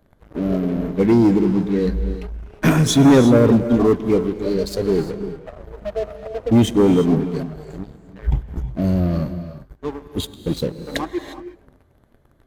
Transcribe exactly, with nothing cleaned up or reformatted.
ಗಡಿ ಇದ್ರ ಬಗ್ಗೆ ಸೀನಿಯರ್ ಲಾಯರ್ ಮುಖ್ಯ ಒಟ್ಟಿಗೆ ಅಭಿಪ್ರಾಯ ಸಭೆ ಇದೆ. ಪಿಯೂಷ್ ಗೋಯಲ್ ಅವ್ರ ಬಗ್ಗೆ ಇಷ್ಟು ಕೆಲಸ